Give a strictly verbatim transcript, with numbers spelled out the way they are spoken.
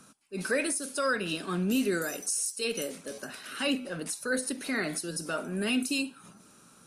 The greatest authority on meteorites stated that the height of its first appearance was about ninety